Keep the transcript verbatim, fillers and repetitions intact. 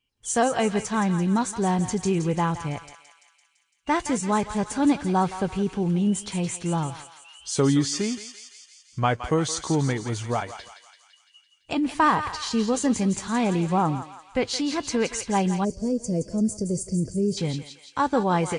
So over time we must learn to do without it. That is why platonic love for people means chaste love. So you see, my poor schoolmate was right. In fact, she wasn't entirely wrong, but she had to explain why Plato comes to this conclusion, otherwise it